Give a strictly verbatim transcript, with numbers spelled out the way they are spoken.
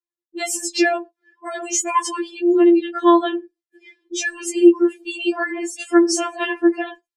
This is Joe, or at least that's what he wanted me to call him. Joe is a graffiti artist from South Africa.